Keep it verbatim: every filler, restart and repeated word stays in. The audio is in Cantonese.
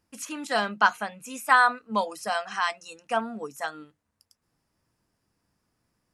簽賬百分之三無上限現金回贈